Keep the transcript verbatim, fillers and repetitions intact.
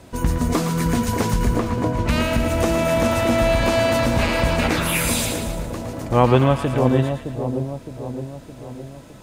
Alors Benoît, c'est tourné.